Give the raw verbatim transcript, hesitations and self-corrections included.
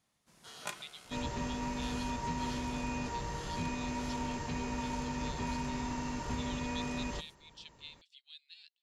championship game. If you win that,